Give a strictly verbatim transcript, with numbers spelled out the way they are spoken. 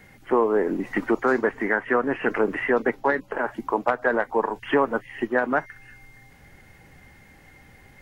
del Instituto de Investigaciones en Rendición de Cuentas y Combate a la Corrupción, así se llama,